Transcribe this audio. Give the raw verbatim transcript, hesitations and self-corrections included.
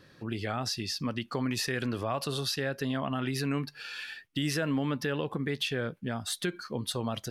obligaties. Maar die communicerende vaten, zoals jij het in jouw analyse noemt, die zijn momenteel ook een beetje ja, stuk, om het zo maar te